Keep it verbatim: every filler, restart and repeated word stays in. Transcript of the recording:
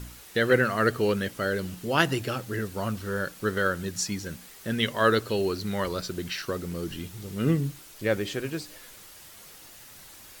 Yeah, I read an article and they fired him. Why they got rid of Ron Rivera mid-season. And the article was more or less a big shrug emoji. Like, mm. Yeah, they should have just...